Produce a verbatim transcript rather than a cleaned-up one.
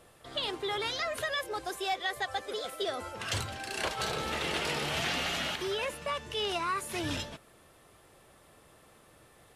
Ejemplo, le lanza las motosierras a Patricio. ¿Y esta qué hace?